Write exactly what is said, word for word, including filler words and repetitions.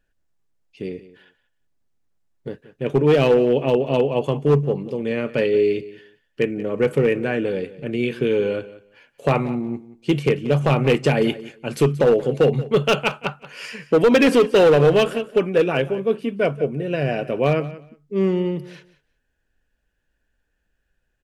โอเคเดี๋ยวคุณอุ้ยเอาเอาเอาเอาคำพูดผมตรงเนี้ยไปเป็น reference ได้เลยอันนี้คือความคิดเห็นและความในใจอันสุดโต่งของผมผมว่าไม่ได้สุดโต่งหรอกผมว่าคนหลายๆคนก็คิดแบบผมนี่แหละแต่ว่าอืม